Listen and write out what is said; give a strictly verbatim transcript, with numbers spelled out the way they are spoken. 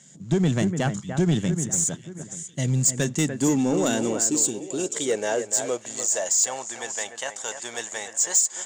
deux mille vingt-quatre deux mille vingt-six. La municipalité d'Hautmont a annoncé son plan triennal d'immobilisation deux mille vingt-quatre deux mille vingt-six